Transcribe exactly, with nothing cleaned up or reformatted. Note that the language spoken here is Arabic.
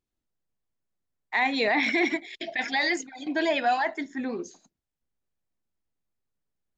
ايوه. فخلال الاسبوعين دول هيبقى وقت الفلوس.